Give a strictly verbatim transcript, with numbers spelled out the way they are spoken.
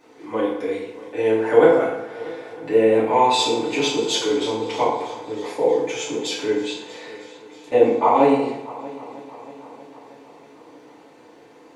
It might be. Um, however, there are some adjustment screws on the top. There are four adjustment screws. Um, I